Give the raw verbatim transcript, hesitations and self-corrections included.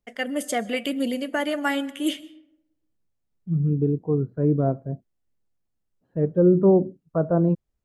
चक्कर में स्टेबिलिटी मिल ही नहीं पा रही है माइंड की। हम्म, बिल्कुल सही बात है। सेटल तो पता नहीं